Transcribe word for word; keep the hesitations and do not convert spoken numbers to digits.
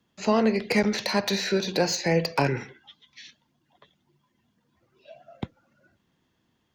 vorne gekämpft hatte, führte das Feld an.